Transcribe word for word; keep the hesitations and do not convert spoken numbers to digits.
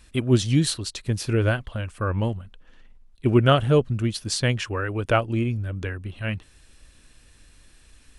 It was useless to consider that plan for a moment. It would not help them to reach the sanctuary without leading them there behind him.